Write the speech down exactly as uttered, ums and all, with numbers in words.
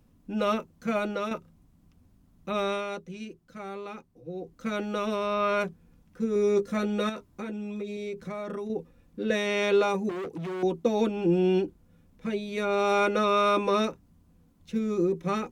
นะคณะอาทิคาละโหคณาคือคณะอันมีคารุแลละหุอยู่ต้นพญานามะชื่อพระ